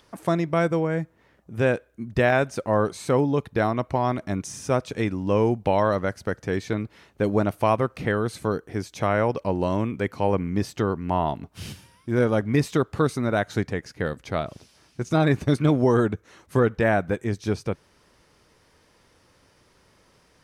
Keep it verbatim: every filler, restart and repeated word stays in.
Funny, by the way, that dads are so looked down upon and such a low bar of expectation that when a father cares for his child alone, they call him Mister Mom. They're like Mister Person that actually takes care of child. It's not. There's no word for a dad that is just a